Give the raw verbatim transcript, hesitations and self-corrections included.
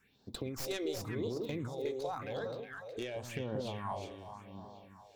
between C M E Group and Google Cloud, Eric? Yeah, sure.